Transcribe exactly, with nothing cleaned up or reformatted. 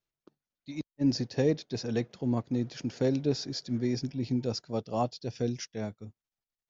Die Intensität des elektromagnetischen Feldes ist im Wesentlichen das Quadrat der Feldstärke.